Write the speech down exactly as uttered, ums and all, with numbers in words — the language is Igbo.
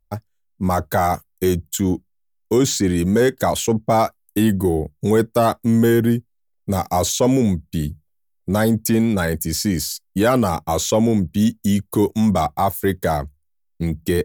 maka etu o siri mee ka Super Eagles nweta mmeri na asọmpi nineteen ninety-six yana asọmpi iko mba Afrịka nke